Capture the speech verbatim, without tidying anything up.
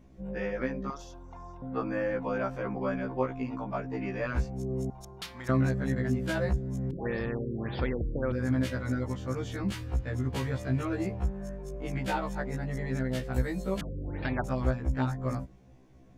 de eventos, donde poder hacer un poco de networking, compartir ideas. Mi nombre es Felipe Cañizares, eh, soy el C E O de D Mediterranean Network Solutions, del grupo Bios Technology. Invitaros a que el año que viene vengáis al evento. Está encantado de ver caras conocidas.